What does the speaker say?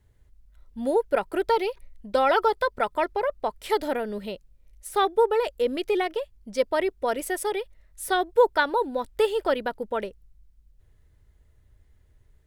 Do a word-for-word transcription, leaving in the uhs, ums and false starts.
ମୁଁ ପ୍ରକୃତରେ ଦଳଗତ ପ୍ରକଳ୍ପର ପକ୍ଷଧର ନୁହେଁ। ସବୁବେଳେ ଏମିତି ଲାଗେ ଯେପରି ପରିଶେଷରେ ସବୁ କାମ ମତେ ହିଁ କରିବାକୁ ପଡ଼େ।